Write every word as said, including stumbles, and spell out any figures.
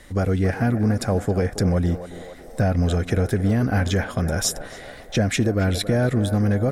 برای هر گونه توافق احتمالی در مذاکرات وین ارجح خوانده است. جمشید برزگر، روزنامه‌نگار